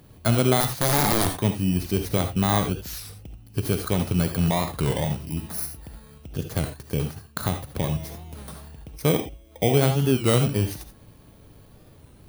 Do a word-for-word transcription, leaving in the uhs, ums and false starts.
And the last file I'm going to use this right now is it's just going to make a marker on each detected cut point. So all we have to do then is